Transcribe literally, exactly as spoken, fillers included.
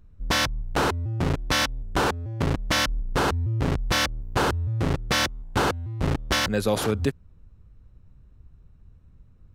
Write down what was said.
And there's also a different